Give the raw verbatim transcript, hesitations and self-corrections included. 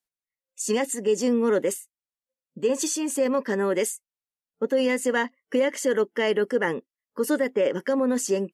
しがつげじゅん頃です。電子申請も可能です。お問い合わせは、区役所ろっかいろくばん、子育て若者支援